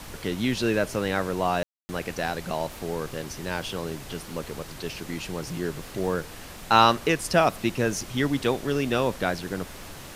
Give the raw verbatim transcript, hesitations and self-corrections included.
Okay, usually that's something I rely on, like a data golf for Fantasy National, and just look at what the distribution was the year before. Um, it's tough because here we don't really know if guys are going to